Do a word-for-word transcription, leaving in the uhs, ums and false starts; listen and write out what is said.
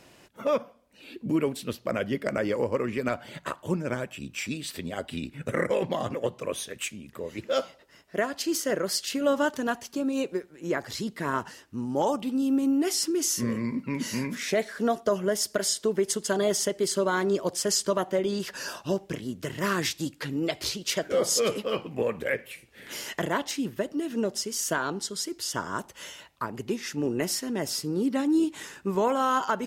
Budoucnost pana děkana je ohrožena a on ráčí číst nějaký román o Trosečníkovi. Ráčí se rozčilovat nad těmi, jak říká, módními nesmysly. Všechno tohle z prstu vycucané sepisování o cestovatelích ho prý dráždí k nepříčetnosti. Bodeč. Ráčí ve dne v noci sám co si psát a když mu neseme snídaní, volá, aby